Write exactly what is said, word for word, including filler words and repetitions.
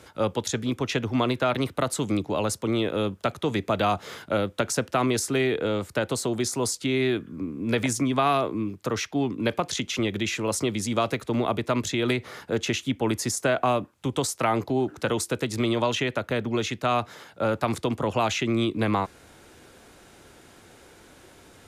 potřebný počet humanitárních pracovníků, alespoň tak to vypadá. Tak se ptám, jestli v této souvislosti nevyznívá trošku nepatřičně, když vlastně vyzýváte k tomu, aby tam přijeli čeští policisté a tuto stránku, kterou jste teď zmiňoval, že je také důležitá, tam v tom prohlášení nemá.